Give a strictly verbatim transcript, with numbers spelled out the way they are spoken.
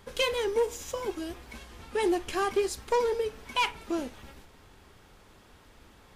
How can I move forward when the cart is pulling me backward?